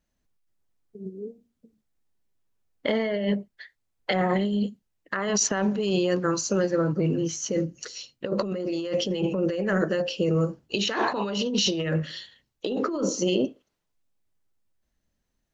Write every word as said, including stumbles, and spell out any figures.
É, é, ai, ai, eu sabia, nossa, mas é uma delícia. Eu comeria que nem condenada aquilo. E já como hoje em dia. Inclusive,